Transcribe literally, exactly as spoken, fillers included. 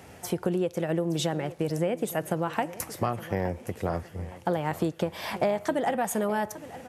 في كلية العلوم بجامعة بيرزيت. يسعد صباحك. صباح الخير، يعطيك العافية. الله يعافيك. قبل أربع سنوات